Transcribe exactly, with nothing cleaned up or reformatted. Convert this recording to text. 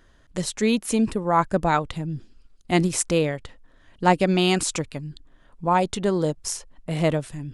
The street seemed to rock about him, and he stared, like a man stricken, white to the lips, ahead of him.